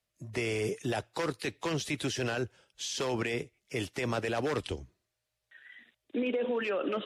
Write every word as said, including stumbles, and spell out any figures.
de la Corte Constitucional sobre el tema del aborto? Mire, Julio, nos